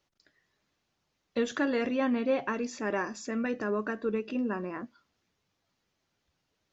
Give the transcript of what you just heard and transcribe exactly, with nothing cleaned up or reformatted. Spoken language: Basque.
Euskal Herrian ere ari zara zenbait abokaturekin lanean.